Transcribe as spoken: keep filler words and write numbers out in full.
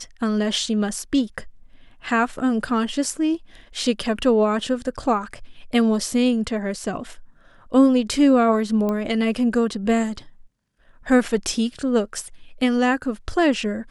quiet unless she must speak. Half unconsciously, she kept a watch of the clock and was saying to herself, "Only two hours more and I can go to bed." Her fatigued looks and lack of pleasure